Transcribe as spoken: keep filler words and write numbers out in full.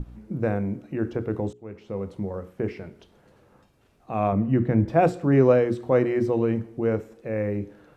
than your typical switch, so it's more efficient. Um, you can test relays quite easily with a